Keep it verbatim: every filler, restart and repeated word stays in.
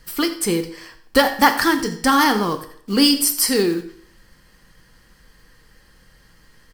inflicted, that, that kind of dialogue leads to